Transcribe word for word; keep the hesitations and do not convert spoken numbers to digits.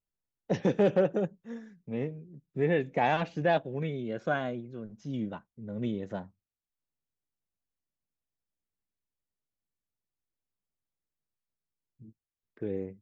没没事，赶上时代红利也算一种机遇吧，能力也算。对，